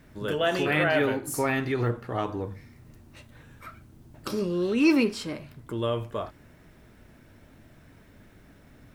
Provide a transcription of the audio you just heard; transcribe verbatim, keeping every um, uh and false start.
Glenny Glandul- Glandular problem. Glivice. Glove box.